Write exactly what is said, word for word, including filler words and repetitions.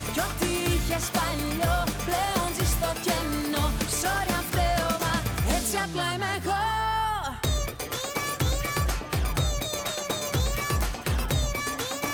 Κι ό,τι είχες παλιό πλέον ζεις στο κενό. Sorry αν φταίω, μα έτσι απλά είμαι εγώ.